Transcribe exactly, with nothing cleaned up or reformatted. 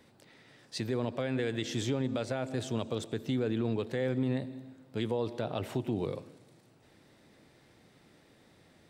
Si devono prendere decisioni basate su una prospettiva di lungo termine rivolta al futuro.